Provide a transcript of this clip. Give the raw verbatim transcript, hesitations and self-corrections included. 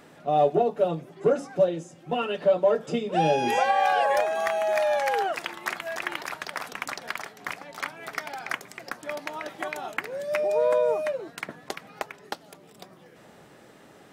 Uh, welcome, first place, Monica Martinez.